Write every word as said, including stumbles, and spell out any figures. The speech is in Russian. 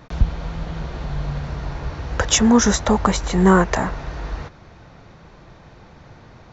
почему жестокости ната